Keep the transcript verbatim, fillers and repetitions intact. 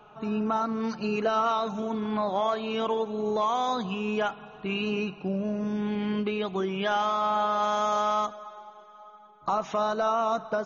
من إله غير الله يأتيكم بضياء أفلا تسمعون